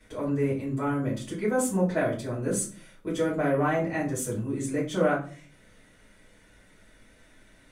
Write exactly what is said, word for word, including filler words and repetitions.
on the environment. To give us more clarity on this, we're joined by Ryan Anderson, who is lecturer